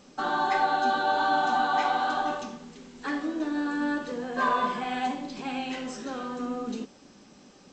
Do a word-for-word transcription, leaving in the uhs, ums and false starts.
Another head hangs slowly.